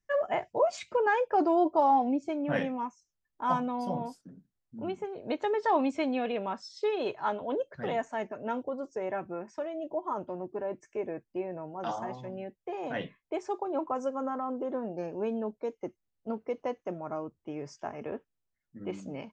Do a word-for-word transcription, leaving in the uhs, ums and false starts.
でもえ、美味しくないかどうかはお店によりはい。ます。ああ、そうなんでの、すね。うん。お店に、めちゃめちゃお店によりますし、あの、お肉と野はい。菜と何個ずつ選ぶ、それにご飯どのくらいつけるっていうのをまず最初にああ、言って、はい。で、そこにおかずが並んでるんで、上に乗っけて、乗っけてってもらうっていうスタイルうん。ですね。